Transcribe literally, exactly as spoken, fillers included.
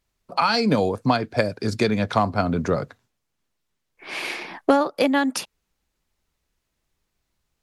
I know if my pet is getting a compounded drug? Well, in Ontario,